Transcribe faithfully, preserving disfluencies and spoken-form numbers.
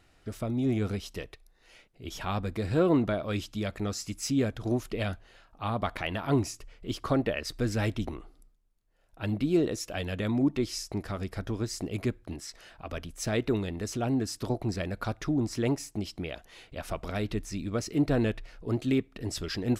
Familie richtet. »Ich habe Gehirn bei euch diagnostiziert«, ruft er, »aber keine Angst, ich konnte es beseitigen.« Andil ist einer der mutigsten Karikaturisten Ägyptens, aber die Zeitungen des Landes drucken seine Cartoons längst nicht mehr. Er verbreitet sie übers Internet und lebt inzwischen in